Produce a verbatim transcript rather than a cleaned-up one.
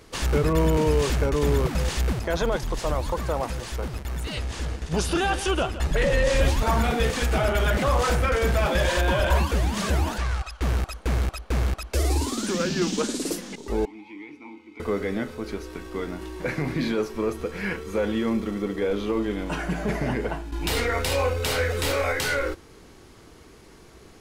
Хорош, хорош. Скажи, Макс, пацанам, сколько твоя машина стоит? Быстрее отсюда! Твою мать. Такой огонек получился прикольно. Мы сейчас просто зальем друг друга ожогами. Мы работаем,